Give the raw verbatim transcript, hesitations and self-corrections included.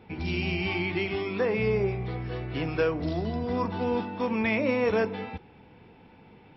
ஈடில்லையே இந்த ஊர் பூக்கும் நேரத்தில்